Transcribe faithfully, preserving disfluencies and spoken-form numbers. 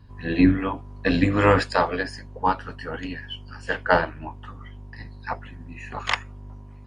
El libro, el libro establece cuatro teorías acerca del motor de aprendizaje.